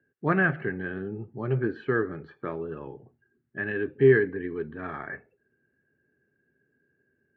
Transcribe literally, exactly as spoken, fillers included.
One afternoon, one of his servants fell ill, and it appeared that he would die.